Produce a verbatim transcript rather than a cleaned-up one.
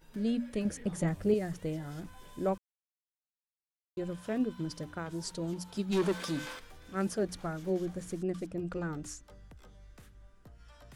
Leave things exactly as they are. Lock. You're a friend of Mister Carlstone's. Give you the key, answered Spargo with a significant glance.